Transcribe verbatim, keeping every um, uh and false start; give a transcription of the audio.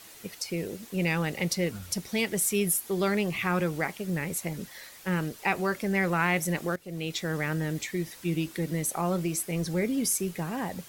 too, you know, and, and to, to plant the seeds, learning how to recognize him um, at work in their lives and at work in nature around them, truth, beauty, goodness, all of these things. Where do you see God